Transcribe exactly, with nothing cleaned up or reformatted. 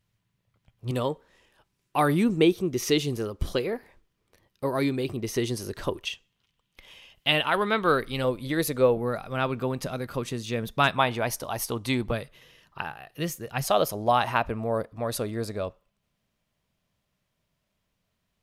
You know, are you making decisions as a player or are you making decisions as a coach? And I remember, you know, years ago where when I would go into other coaches' gyms, mind you, I still I still do, but I, this I saw this a lot happen more more so years ago.